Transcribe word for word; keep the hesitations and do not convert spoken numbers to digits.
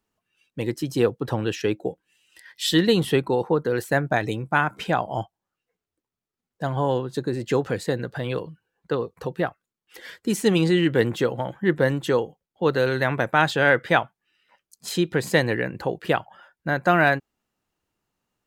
每个季节有不同的水果。时令水果获得了三百零八票哦，然后这个是 百分之九 的朋友都有投票。第四名是日本酒哦，日本酒获得了两百八十二票， 百分之七 的人投票。那当然